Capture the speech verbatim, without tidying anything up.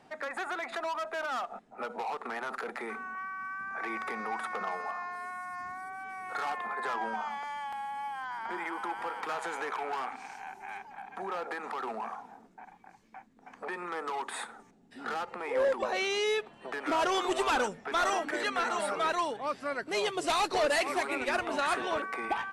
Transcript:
कैसे सिलेक्शन होगा तेरा? मैं बहुत मेहनत करके रीड के नोट्स बनाऊंगा, रात भर जागूंगा, फिर यूट्यूब पर क्लासेस देखूंगा, पूरा दिन पढ़ूंगा, दिन में नोट्स, रात में यूट्यूब। भाई मारो मुझे, मारो मारो मुझे, मारो मारो नहीं, ये मजाक हो रहा है। एक सेकंड यार, मजाक हो रहा है।